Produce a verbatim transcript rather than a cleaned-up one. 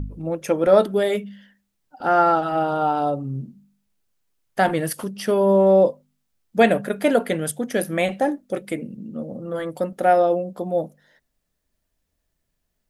mucho Broadway. Ah, también escucho, bueno, creo que lo que no escucho es metal, porque no, no he encontrado aún como